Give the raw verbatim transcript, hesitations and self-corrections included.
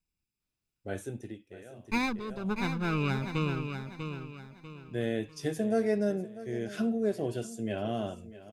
말씀드릴게요. 아 네. 너무 감사해요. 네. 네. 제 생각에는 그 한국에서 오셨으면